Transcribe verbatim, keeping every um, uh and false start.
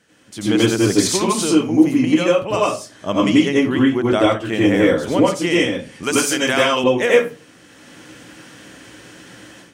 To miss this exclusive movie meetup plus a meet and greet with Doctor Ken Harris. Once again, listen and download every